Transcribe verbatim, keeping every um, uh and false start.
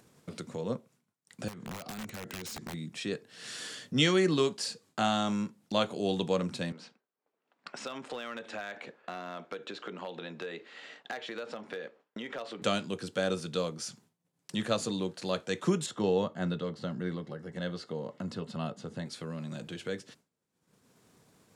to call it. They were uncharacteristically shit. Newey looked um, like all the bottom teams. Some flair and attack, uh, but just couldn't hold it in D. Actually, that's unfair. Newcastle don't look as bad as the Dogs. Newcastle looked like they could score, and the Dogs don't really look like they can ever score until tonight. So thanks for ruining that, douchebags.